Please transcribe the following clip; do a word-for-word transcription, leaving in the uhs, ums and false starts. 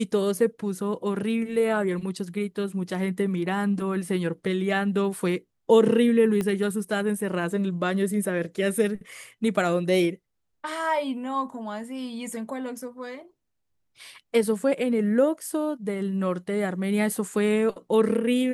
y todo se puso horrible, había muchos gritos, mucha gente mirando, el señor peleando, fue horrible, Luisa y yo asustadas, encerradas en el baño sin saber qué hacer ni para dónde ir. Ay, no, ¿cómo así? ¿Y eso en cuál Oxxo fue? Eso fue en el Oxxo del norte de Armenia, eso fue horrible.